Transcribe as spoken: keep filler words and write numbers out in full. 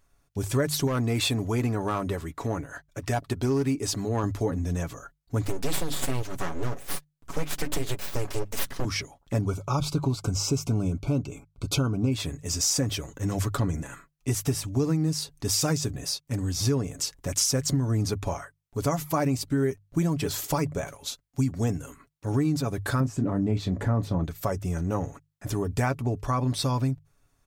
With threats to our nation waiting around every corner, adaptability is more important than ever. When conditions change without notice, quick strategic thinking is crucial. And with obstacles consistently impending, determination is essential in overcoming them. It's this willingness, decisiveness, and resilience that sets Marines apart. With our fighting spirit, we don't just fight battles, we win them. Marines are the constant our nation counts on to fight the unknown. And through adaptable problem solving,